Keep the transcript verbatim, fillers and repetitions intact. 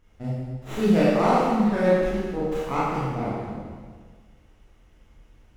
And we have often heard people talking about